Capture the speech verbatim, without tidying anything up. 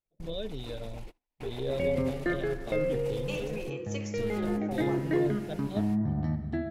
mới thì uh, bị uh, con con tổng điều khiển eight three eight six two zero four one. Đánh hết